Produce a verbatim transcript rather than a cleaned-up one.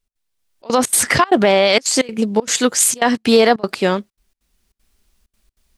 O da sıkar be. Sürekli boşluk siyah bir yere bakıyorsun.